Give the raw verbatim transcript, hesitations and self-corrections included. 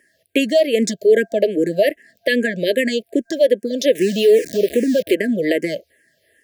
Digger என்று கூறப்படும் ஒருவர் தங்கள் மகனை குத்துவது போன்ற வீடியோ ஒரு குடும்பத்திடம் உள்ளது.